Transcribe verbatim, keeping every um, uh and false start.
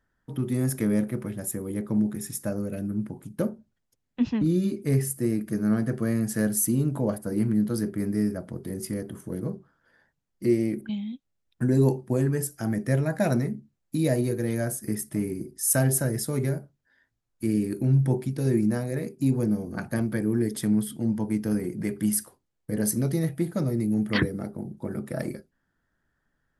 Tú tienes que ver que pues la cebolla como que se está dorando un poquito. Ujú. Y este, que normalmente pueden ser cinco o hasta diez minutos, depende de la potencia de tu fuego. Eh, Ok. Luego vuelves a meter la carne y ahí agregas este, salsa de soya, eh, un poquito de vinagre y bueno, acá en Perú le echemos un poquito de, de pisco. Pero si no tienes pisco no hay ningún problema con, con lo que haya.